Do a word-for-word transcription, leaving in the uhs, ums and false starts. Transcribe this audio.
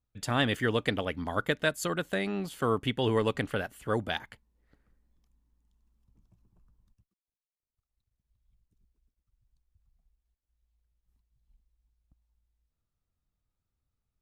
time if you're looking to like market that sort of things for people who are looking for that throwback.